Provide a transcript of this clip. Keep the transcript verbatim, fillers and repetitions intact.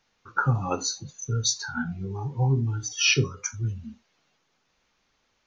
With cards, the first time you are almost sure to win.